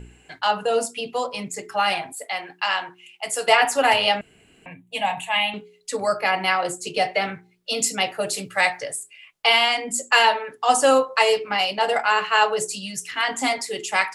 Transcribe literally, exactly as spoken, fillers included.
of those people into clients. And, um, and so that's what I am, you know, I'm trying to work on now, is to get them into my coaching practice. And um, also I, my another aha was to use content to attract